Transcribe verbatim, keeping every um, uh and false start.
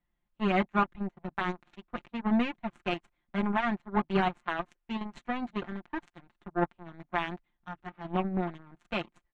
Here, dropping to the bank, she quickly removed her skates, then ran toward the ice house, feeling strangely unaccustomed to walking on the ground after her long morning on skates,